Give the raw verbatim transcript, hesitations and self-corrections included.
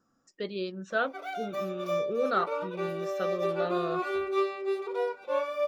esperienza, u mhmm, una, mhmm, è stato un